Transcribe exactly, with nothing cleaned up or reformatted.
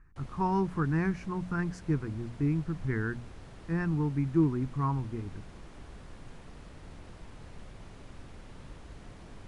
A call for National Thanksgiving is being prepared and will be duly promulgated.